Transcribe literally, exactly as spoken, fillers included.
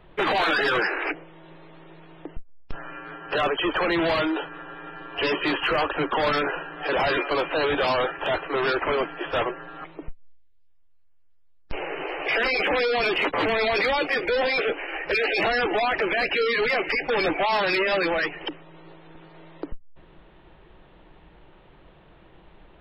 Corner here. Copy two twenty-one. J C's trucks in the corner. Hit hydrant for the Family Dollar. Tax in the rear, twenty-one fifty-seven. Training twenty-one and two twenty-one. Do you want these buildings in this entire block evacuated? We have people in the bar in the alleyway.